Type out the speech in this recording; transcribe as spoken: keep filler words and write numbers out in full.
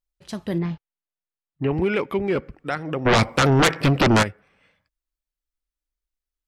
trong tuần này. Nhóm nguyên liệu công nghiệp đang đồng loạt tăng mạnh trong tuần này.